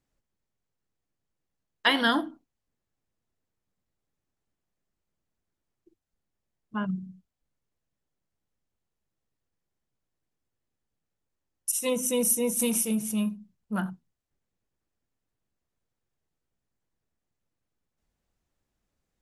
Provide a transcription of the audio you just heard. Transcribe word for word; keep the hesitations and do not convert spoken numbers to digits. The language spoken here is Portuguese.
Ai, não? Ah, sim, sim, sim, sim, sim, sim. Não.